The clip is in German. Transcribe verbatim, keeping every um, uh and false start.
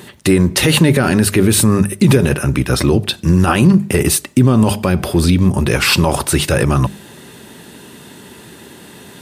den Techniker eines gewissen Internetanbieters lobt. Nein, er ist immer noch bei ProSieben und er schnorrt sich da immer noch.